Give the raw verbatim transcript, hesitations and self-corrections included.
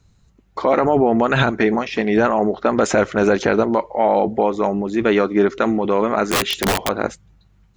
کار ما به عنوان همپیمان شنیدن، آموختن و صرف نظر کردن و بازآموزی و یاد گرفتن مداوم از اشتباهات است.